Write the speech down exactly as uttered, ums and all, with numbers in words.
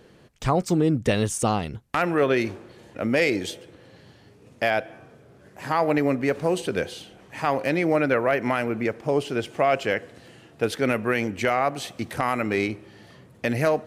Councilman Dennis Zine. I'm really amazed at how anyone would be opposed to this, how anyone in their right mind would be opposed to this project that's going to bring jobs, economy, and help